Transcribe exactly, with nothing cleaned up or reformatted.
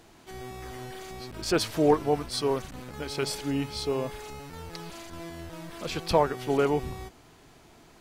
It says four at the moment, so it says three, so that's your target for the level.